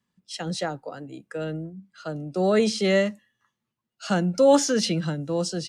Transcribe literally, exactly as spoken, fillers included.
乡下管理跟很多一些很多事情很多事情